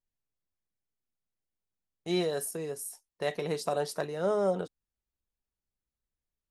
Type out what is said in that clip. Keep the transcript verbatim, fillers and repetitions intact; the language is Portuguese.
Isso, isso. Tem aquele restaurante italiano.